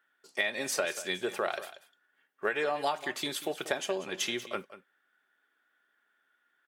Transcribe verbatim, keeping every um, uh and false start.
and insights needed to thrive. Ready to unlock your team's full potential and achieve a